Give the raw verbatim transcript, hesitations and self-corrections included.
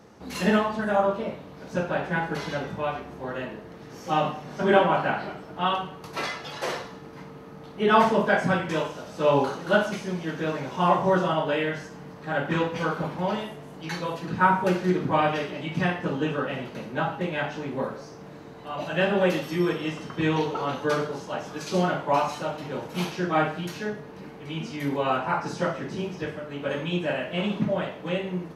And it all turned out okay, except I transferred to another project before it ended. Um, so we don't want that. Um, it also affects how you build stuff. So let's assume you're building horizontal layers, kind of build per component. You can go through halfway through the project and you can't deliver anything. Nothing actually works. Um, another way to do it is to build on vertical slice. So this is going across stuff. You go feature by feature. It means you uh, have to structure teams differently, but it means that at any point, when